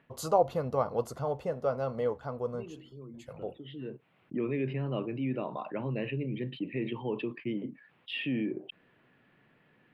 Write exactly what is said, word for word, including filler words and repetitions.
知道片段，我只看过片段，但没有看过那那个挺有意思的，全部。就是有那个天堂岛跟地狱岛嘛，然后男生跟女生匹配之后就可以去